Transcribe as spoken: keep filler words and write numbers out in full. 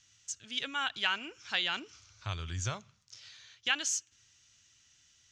Wie immer Jan. Hi Jan. Hallo Lisa. Jan, es